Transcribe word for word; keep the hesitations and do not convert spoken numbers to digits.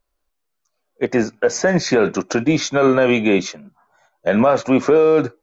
It is essential to traditional navigation and must be filled